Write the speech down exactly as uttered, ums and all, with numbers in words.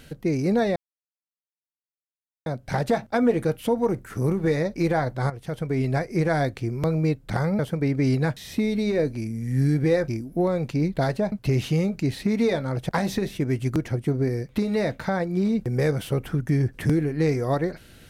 그때 이나야 다자 아메리카 소보르 교르베 이라크 당 차선베이나 이라크 막미당 차선베이나 시리아기 유베기 원기 다자 대신기 시리아나 아이시스베 지구 접접에 띠네 칸이 매버소투기 둘레 요레